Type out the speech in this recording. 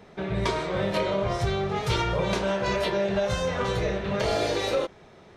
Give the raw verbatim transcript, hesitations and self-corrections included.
Mis sueños, una revelación que muere.